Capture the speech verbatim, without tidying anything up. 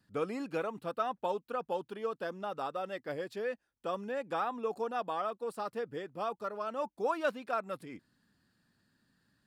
દલીલ ગરમ થતાં પૌત્ર પૌત્રીઓ તેમના દાદાને કહે છે, તમને ગામલોકોના બાળકો સાથે ભેદભાવ કરવાનો કોઈ અધિકાર નથી.